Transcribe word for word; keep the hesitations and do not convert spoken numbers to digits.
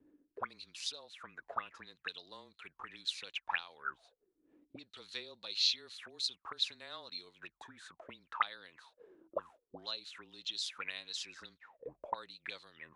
coming himself from the continent that alone could produce such powers. He had prevailed by sheer force of personality over the two supreme tyrants of life, religious fanaticism, and party government.